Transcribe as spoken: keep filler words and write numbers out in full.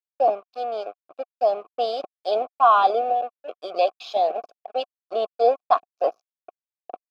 continued to compete in parliamentary elections with little success.